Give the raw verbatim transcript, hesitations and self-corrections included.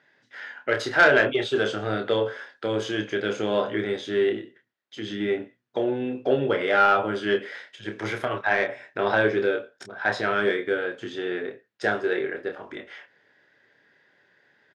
而其他人来面试的时候呢，都都是觉得说有点是就是有点恭恭维啊，或者是就是不是放开，然后他就觉得还想要有一个就是这样子的一个人在旁边。